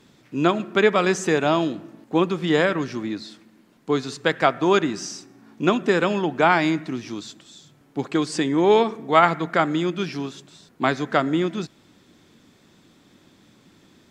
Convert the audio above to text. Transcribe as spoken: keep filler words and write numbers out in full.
não prevalecerão quando vier o juízo, pois os pecadores não terão lugar entre os justos, porque o Senhor guarda o caminho dos justos, mas o caminho dos